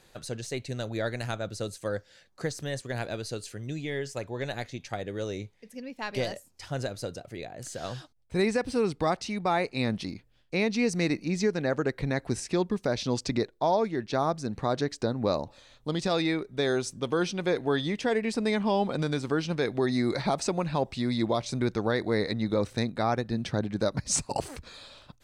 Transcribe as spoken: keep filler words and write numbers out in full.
So just stay tuned that we are going to have episodes for Christmas. We're going to have episodes for New Year's. Like, we're going to actually try to really it's going to be fabulous. Get tons of episodes out for you guys. So today's episode is brought to you by Angie. Angie has made it easier than ever to connect with skilled professionals to get all your jobs and projects done well. Let me tell you, there's the version of it where you try to do something at home, and then there's a version of it where you have someone help you, you watch them do it the right way, and you go, thank God I didn't try to do that myself.